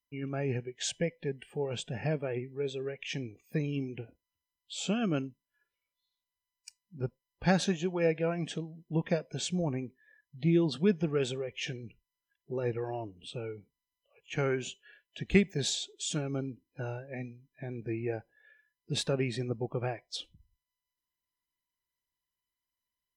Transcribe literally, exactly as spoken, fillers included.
you may have expected for us to have a resurrection-themed sermon, the passage that we are going to look at this morning deals with the resurrection later on. So I chose to keep this sermon uh, and and the uh, the studies in the book of Acts.